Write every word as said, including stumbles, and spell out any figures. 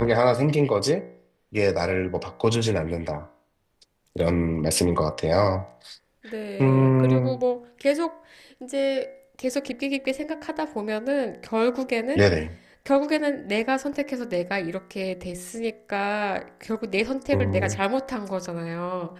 게 하나 생긴 거지? 이게 나를 뭐 바꿔주진 않는다. 이런 말씀인 것 같아요. 네. 그리고 음, 뭐 계속 이제 계속 깊게 깊게 생각하다 보면은 결국에는 네네. 결국에는 내가 선택해서 내가 이렇게 됐으니까 결국 내 선택을 내가 음, 잘못한 거잖아요.